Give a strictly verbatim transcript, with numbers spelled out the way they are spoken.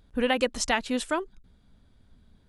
Who did I get the statues from?